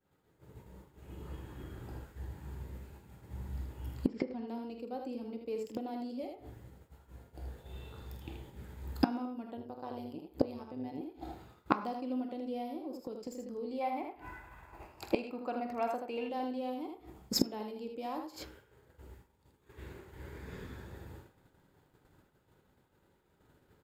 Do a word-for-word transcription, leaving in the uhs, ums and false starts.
इसके ठंडा होने के बाद ये हमने पेस्ट बना ली है। हम अब मटन पका लेंगे। तो यहाँ पे मैंने आधा किलो मटन लिया है, उसको अच्छे से धो लिया है। एक कुकर में थोड़ा सा तेल डाल लिया है, उसमें डालेंगे प्याज,